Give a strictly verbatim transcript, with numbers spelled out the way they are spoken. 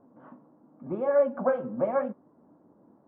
Very great, very